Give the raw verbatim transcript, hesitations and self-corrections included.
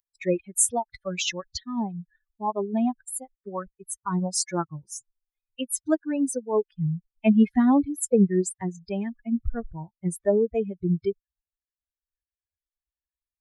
Straight had slept for a short time, while the lamp set forth its final struggles. Its flickerings awoke him, and he found his fingers as damp and purple as though they had been dipped